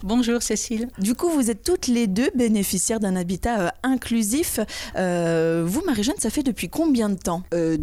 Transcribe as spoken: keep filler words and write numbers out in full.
Bonjour Cécile. Du coup, vous êtes toutes les deux bénéficiaires d'un habitat euh, inclusif. Euh, vous, Marie-Jeanne, ça fait depuis combien de temps ? euh,